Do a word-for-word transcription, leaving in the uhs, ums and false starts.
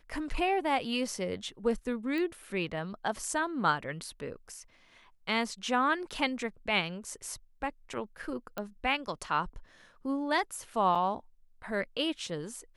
Compare that usage with the rude freedom of some modern spooks. As John Kendrick Banks, spectral kook of Bangletop, who lets fall her H's